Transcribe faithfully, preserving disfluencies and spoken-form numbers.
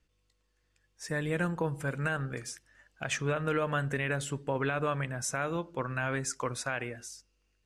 Se aliaron con Fernández, ayudándolo a mantener a su poblado amenazado por naves corsarias.